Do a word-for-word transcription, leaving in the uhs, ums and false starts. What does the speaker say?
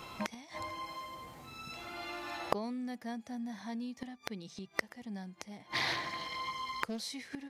こんな簡単なハニートラップに引っかかるなんて腰古